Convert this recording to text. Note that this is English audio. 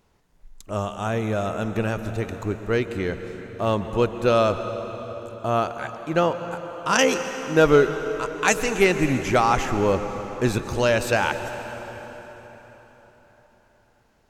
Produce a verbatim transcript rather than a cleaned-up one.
Uh, I uh, I'm gonna have to take a quick break here, um, but uh, uh, you know, I never. I think Anthony Joshua is a class act.